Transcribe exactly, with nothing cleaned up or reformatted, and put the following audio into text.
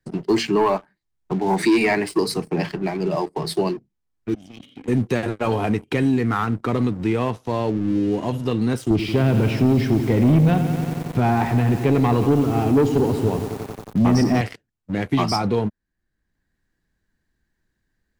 ما تقولش اللي هو طب هو في ايه يعني في الاقصر في الاخر نعمله او في اسوان. انت لو هنتكلم عن كرم الضيافة وافضل ناس وشها بشوش وكريمة، فاحنا هنتكلم على طول الاقصر واسوان من حصل الاخر، ما فيش حصل بعدهم.